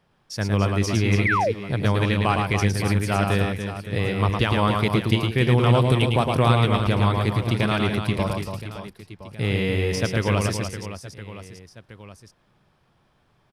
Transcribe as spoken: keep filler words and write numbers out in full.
essendo la desideri, abbiamo delle barche sensorizzate, eh, mappiamo anche tutti, credo una volta ogni quattro anni mappiamo anche tutti i canali e tutti i porti, e sempre con la stessa